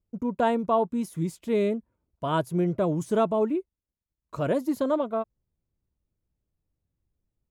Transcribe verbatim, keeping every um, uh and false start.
Two time पावपी Swiss train पांच मिण्टां उसरां पावली? खरेंच दिसना म्हाका.